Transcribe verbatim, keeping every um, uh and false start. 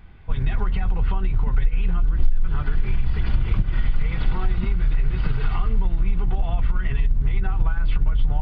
Network Capital Funding Corp at eight hundred, seven hundred, eighty sixty-eight. Hey, it's Brian Neiman, and this is an unbelievable offer, and it may not last for much longer.